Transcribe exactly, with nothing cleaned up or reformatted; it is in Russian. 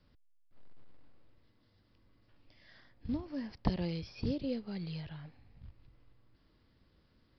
новая вторая серия валера